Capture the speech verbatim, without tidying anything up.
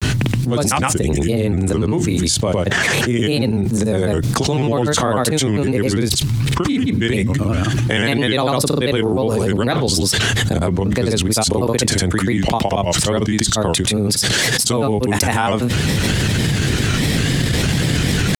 was nothing in the movies, but in the Clone Wars cartoon, it was pretty big. Oh, yeah. And it also played a role in Rebels, uh, because we saw Bo-Katan and Creed pop up throughout these cartoons. So to have